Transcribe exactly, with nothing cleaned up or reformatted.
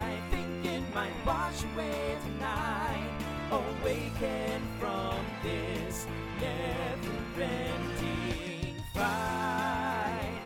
I think it might wash away tonight, awaken from this never-ending fight.